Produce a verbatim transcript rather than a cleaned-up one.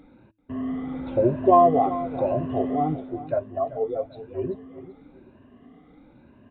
土瓜灣港桃灣附近有無幼稚園？